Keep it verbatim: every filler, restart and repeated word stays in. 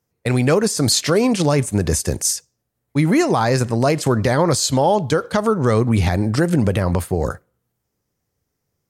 and we noticed some strange lights in the distance. We realized that the lights were down a small dirt-covered road we hadn't driven down before.